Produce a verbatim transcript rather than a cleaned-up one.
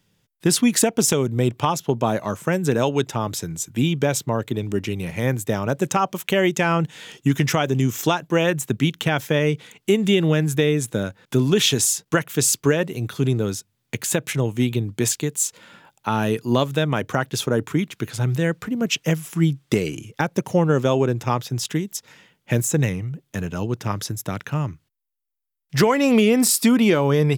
This week's episode made possible by our friends at Elwood Thompson's, the best market in Virginia, hands down. At the top of Carytown, you can try the new flatbreads, the Beat Cafe, Indian Wednesdays, the delicious breakfast spread, including those exceptional vegan biscuits. I love them. I practice what I preach because I'm there pretty much every day at the corner of Elwood and Thompson Streets, hence the name, and at elwood thompsons dot com. Joining me in studio in